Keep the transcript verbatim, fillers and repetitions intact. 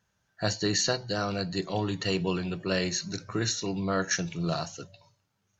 As they sat down at the only table in the place, the crystal merchant laughed.